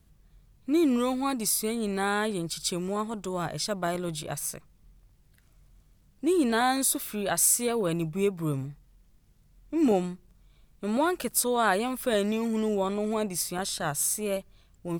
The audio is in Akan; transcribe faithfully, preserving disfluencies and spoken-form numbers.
Ne nnuro ho adesua nyinaa yɛ nkyekyɛmu ahodoɔ a ɛhyɛ biology ase. Ne nyinaa nso firi aseɛ wɔ anibuebere mu. Mmom, mmoa nketewa a yɛmfa ani nhunu wɔn no ho adesua hyɛ aseɛ wɔ